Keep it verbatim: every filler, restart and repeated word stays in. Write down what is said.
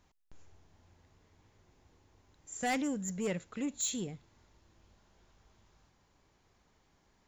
салют сбер включи